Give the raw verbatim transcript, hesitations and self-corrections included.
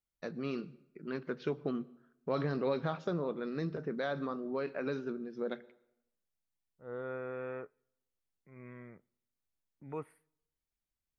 ادمين، ان انت تشوفهم وجها لوجه احسن، ولا ان انت تبقى قاعد مع الموبايل ألذ بالنسبه لك؟ أه... مم، بص،